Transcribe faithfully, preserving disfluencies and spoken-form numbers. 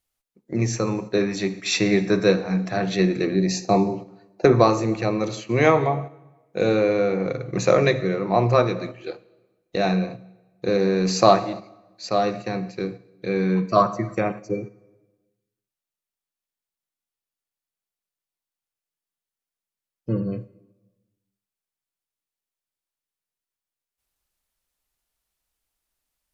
insanı mutlu edecek bir şehirde de hani tercih edilebilir İstanbul. Tabii bazı imkanları sunuyor ama eee, mesela örnek veriyorum Antalya da güzel. Yani eee, sahil, sahil kenti, eee, tatil kenti. Hı hı.